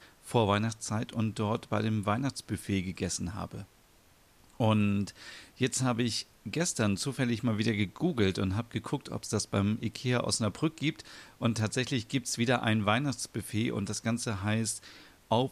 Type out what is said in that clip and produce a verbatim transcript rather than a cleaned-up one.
Vorweihnachtszeit und dort bei dem Weihnachtsbuffet gegessen habe. Und jetzt habe ich gestern zufällig mal wieder gegoogelt und habe geguckt, ob es das beim IKEA Osnabrück gibt. Und tatsächlich gibt es wieder ein Weihnachtsbuffet und das Ganze heißt Auf